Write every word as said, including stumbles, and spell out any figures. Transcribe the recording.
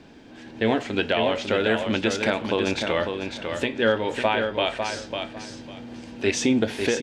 They weren't from the dollar store, they were from a discount clothing store. I think they were about five bucks. They seemed to fit